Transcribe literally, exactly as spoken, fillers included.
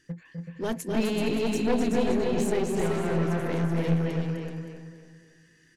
Let's be, let's be, let's be, let's be, let's be, let's be,